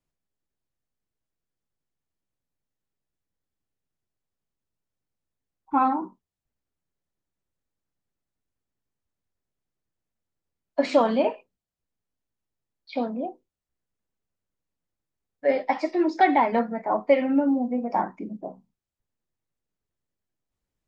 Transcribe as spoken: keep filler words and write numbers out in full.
हाँ। शोले। शोले। फिर अच्छा तुम उसका डायलॉग बताओ, फिर मैं मूवी बताती हूँ तो।